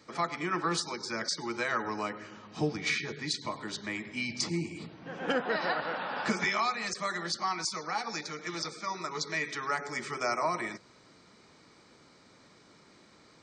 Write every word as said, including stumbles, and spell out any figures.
The fucking Universal execs who were there were like, holy shit, these fuckers made E T Because the audience fucking responded so rapidly to it. It was a film that was made directly for that audience.